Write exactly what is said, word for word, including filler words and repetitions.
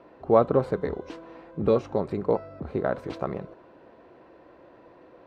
cuatro C P Us, dos coma cinco gigahercios también.